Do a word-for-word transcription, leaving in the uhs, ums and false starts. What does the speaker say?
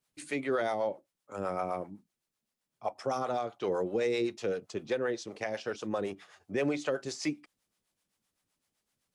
figure out um, a product or a way to, to generate some cash or some money, then we start to seek